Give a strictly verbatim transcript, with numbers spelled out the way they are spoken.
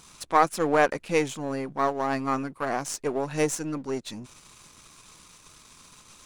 Spots are wet occasionally while lying on the grass. It will hasten the bleaching.